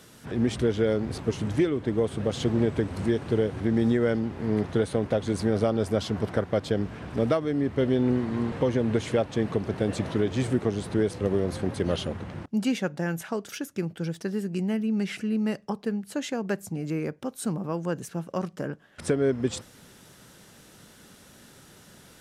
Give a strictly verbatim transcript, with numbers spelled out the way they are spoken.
I myślę, że spośród wielu tych osób, a szczególnie tych dwie, które wymieniłem, które są także związane z naszym Podkarpaciem, no dały mi pewien poziom doświadczeń, kompetencji, które dziś wykorzystuję, sprawując funkcję marszałka. Dziś, oddając hołd wszystkim, którzy wtedy zginęli, myślimy o tym, co się obecnie dzieje, podsumował Władysław Ortel. Chcemy być